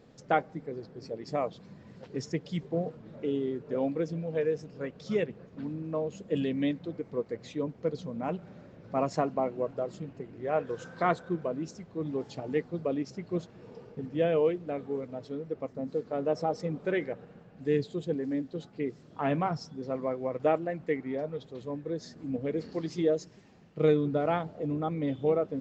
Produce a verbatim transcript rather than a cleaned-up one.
tácticas especializados. Este equipo eh, de hombres y mujeres requiere unos elementos de protección personal para salvaguardar su integridad, los cascos balísticos, los chalecos balísticos. El día de hoy la Gobernación del Departamento de Caldas hace entrega de estos elementos que, además de salvaguardar la integridad de nuestros hombres y mujeres policías, redundará en una mejor atención